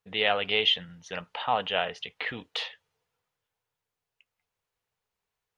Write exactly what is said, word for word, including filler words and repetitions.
the allegations and apologized to Coote.